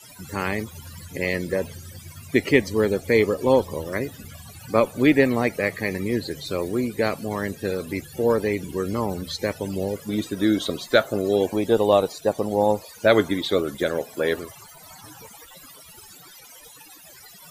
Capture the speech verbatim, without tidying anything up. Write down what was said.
time, and that the kids were their favorite local, right? But we didn't like that kind of music, so we got more into, before they were known, Steppenwolf. We used to do some Steppenwolf. We did a lot of Steppenwolf. That would give you sort of the general flavor.